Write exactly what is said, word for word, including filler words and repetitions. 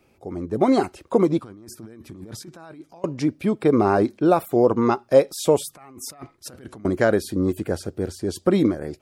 come indemoniati. Come dico ai miei studenti universitari, oggi più che mai la forma è sostanza. Saper comunicare significa sapersi esprimere.